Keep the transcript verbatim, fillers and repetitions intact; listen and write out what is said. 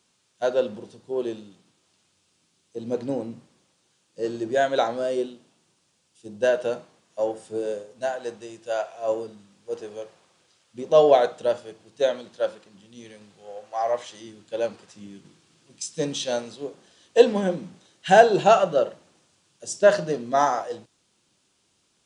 هذا البروتوكول المجنون اللي بيعمل عمايل في الداتا او في نقل الداتا او وات ايفر، بيطوع الترافيك وتعمل ترافيك انجينيرنج وما اعرفش ايه وكلام كتير واكستنشنز و... المهم، هل هقدر استخدم مع